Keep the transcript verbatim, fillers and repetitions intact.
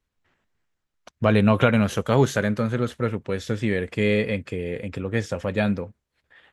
Vale, no, claro, y nos toca ajustar entonces los presupuestos y ver qué, en qué, en qué es lo que está fallando.